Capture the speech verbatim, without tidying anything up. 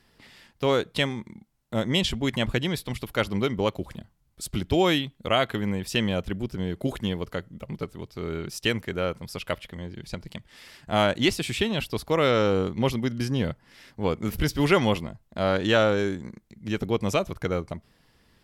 то тем меньше будет необходимость в том, чтобы в каждом доме была кухня. С плитой, раковиной, всеми атрибутами кухни, вот как там вот этой вот э, стенкой, да, там со шкафчиками, всем таким. А, есть ощущение, что скоро можно будет без нее. Вот, в принципе, уже можно. А, я где-то год назад, вот когда там